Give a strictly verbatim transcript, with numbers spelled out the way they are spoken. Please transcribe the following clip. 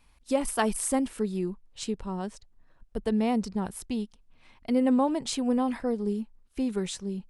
"Yes, I sent for you." She paused, but the man did not speak, and in a moment she went on hurriedly, feverishly.